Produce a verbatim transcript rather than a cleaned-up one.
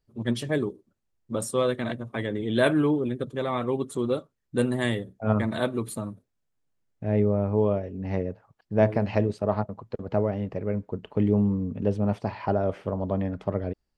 ما كانش حلو. بس هو ده كان اخر حاجه ليه. اللي قبله اللي انت بتتكلم عن روبوتس وده، ده النهايه، اه كان قبله بسنه. ايوه هو النهايه ده ده كان حلو صراحه. انا كنت بتابعه يعني تقريبا، كنت كل يوم لازم أنا افتح حلقه في رمضان يعني اتفرج عليه.